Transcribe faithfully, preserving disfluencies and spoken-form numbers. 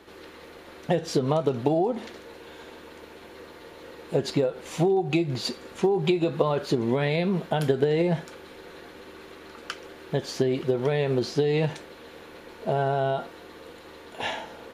That's the motherboard. It's got four gigs, four gigabytes of RAM under there. That's the the RAM is there. Uh,